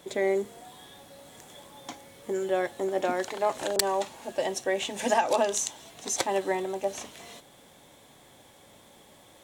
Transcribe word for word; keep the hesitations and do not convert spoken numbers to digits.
Turn in the dark. In the dark. I don't really know what the inspiration for that was. Just kind of random, I guess.